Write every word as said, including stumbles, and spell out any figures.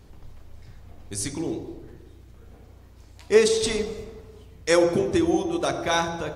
Versículo um. Este é o conteúdo da carta